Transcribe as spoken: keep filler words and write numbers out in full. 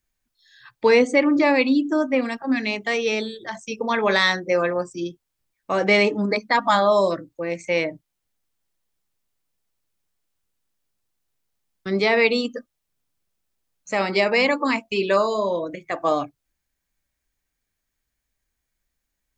Puede ser un llaverito de una camioneta y él así como al volante o algo así. O de un destapador, puede ser. Un llaverito, o sea, un llavero con estilo destapador.